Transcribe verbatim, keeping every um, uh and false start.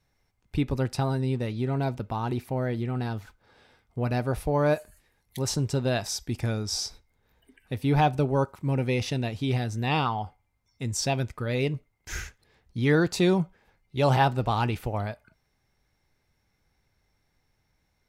people are telling you that you don't have the body for it, you don't have whatever for it, listen to this, because if you have the work motivation that he has now in seventh grade, year or two, you'll have the body for it.